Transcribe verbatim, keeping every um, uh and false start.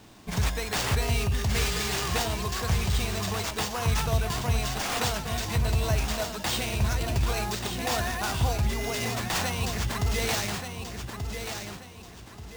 Stay the same, maybe it's done because we can't embrace the rain. Started praying for sun, and the light never came. How you play with the one? I hope you were entertained, cause today I am